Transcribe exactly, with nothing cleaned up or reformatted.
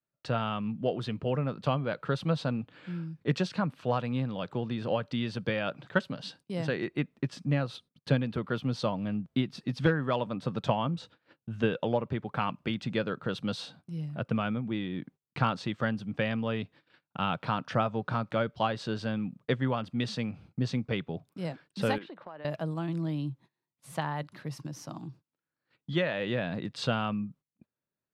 um, what was important at the time about Christmas, and mm. it just came flooding in, like all these ideas about Christmas. Yeah. So it, it it's now turned into a Christmas song, and it's it's very relevant to the times that a lot of people can't be together at Christmas yeah. at the moment. We can't see friends and family, uh, can't travel, can't go places, and everyone's missing missing people. Yeah, so, it's actually quite a, a lonely, sad Christmas song. Yeah, yeah. It's um,